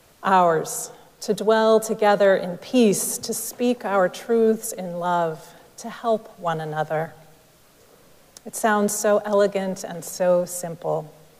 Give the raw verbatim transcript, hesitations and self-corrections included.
Ours, to dwell together in peace, to speak our truths in love, to help one another. It sounds so elegant and so simple,